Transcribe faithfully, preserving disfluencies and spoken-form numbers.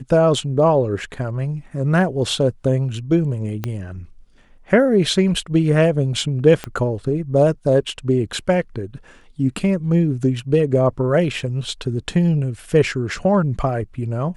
thousand dollars coming, and that will set things booming again. Harry seems to be having some difficulty, but that's to be expected. You can't move these big operations to the tune of Fisher's hornpipe, you know.